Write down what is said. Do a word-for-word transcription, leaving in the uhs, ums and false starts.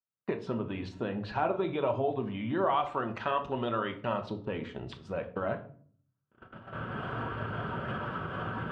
at some of these things, how do they get a hold of you? You're offering complimentary consultations, is that correct?